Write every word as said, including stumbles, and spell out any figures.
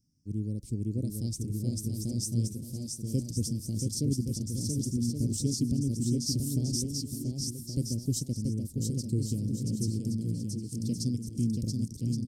Γρήγορα, πιο γρήγορα, faster, faster, faster, thirty percent faster, seventy percent faster. Στην παρουσίαση είπαν τη λέξη fast, πεντακόσια εκατομμύρια φορές και όχι άλλες, γιατί φτιάξανε κτίνη πραγματικά.